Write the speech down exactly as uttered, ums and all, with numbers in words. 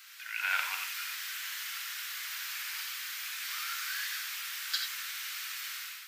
through that one.